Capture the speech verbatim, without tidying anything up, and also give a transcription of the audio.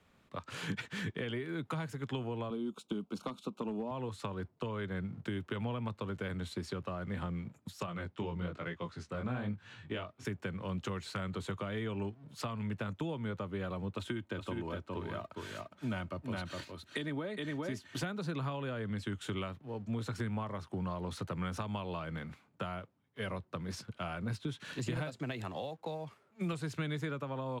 Eli kahdeksankymmentäluvulla oli yksi tyyppi, kaksituhattaluvun alussa oli toinen tyyppi ja molemmat oli tehnyt siis jotain ihan saaneet tuomioita rikoksista ja näin. Ja sitten on George Santos, joka ei ollut saanut mitään tuomiota vielä, mutta syytteet on luettu ja, ja näinpä pois. Näinpä pois. Anyway, anyway, siis Santosillahan oli aiemmin syksyllä, muistaakseni marraskuun alussa tämmöinen samanlainen tämä erottamisäänestys. Ja siinä taisi mennä ihan ok. No siis meni sillä tavalla ok,